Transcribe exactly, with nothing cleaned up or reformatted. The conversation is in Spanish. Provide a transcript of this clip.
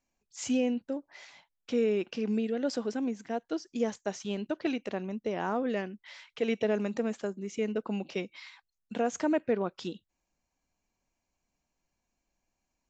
Siento que, que miro a los ojos a mis gatos y hasta siento que literalmente hablan, que literalmente me están diciendo como que ráscame pero aquí.